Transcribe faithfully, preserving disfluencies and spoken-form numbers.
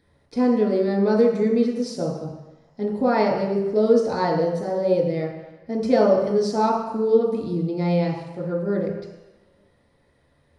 Tenderly my mother drew me to the sofa, and quietly with closed eyelids I lay there, until in the soft cool of the evening I asked for her verdict.